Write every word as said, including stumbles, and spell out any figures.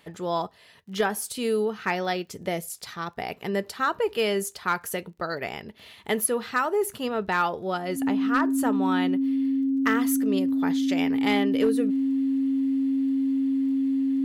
schedule just to highlight this topic. And the topic is toxic burden. And so how this came about was I had someone ask me a question, and it was a